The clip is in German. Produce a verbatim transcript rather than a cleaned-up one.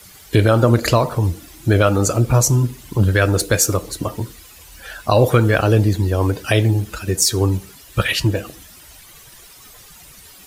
Wir werden damit klarkommen. Wir werden uns anpassen und wir werden das Beste daraus machen. Auch wenn wir alle in diesem Jahr mit einigen Traditionen brechen werden.